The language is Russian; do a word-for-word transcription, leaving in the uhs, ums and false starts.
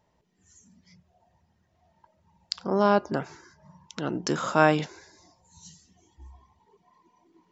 Ладно, отдыхай.